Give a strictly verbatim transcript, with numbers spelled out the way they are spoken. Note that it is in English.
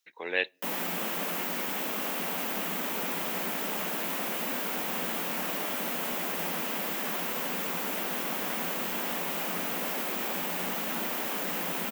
Colette.